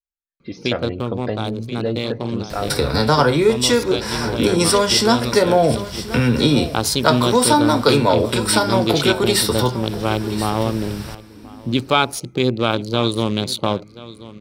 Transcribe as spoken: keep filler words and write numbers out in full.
実際にコンペンに入れてもらうけどね。だから YouTube に依存しなくても、うん、いい。だから久保さんなんか今お客さんの顧客リスト取って。De fato, se perdoados aos homens asfalto.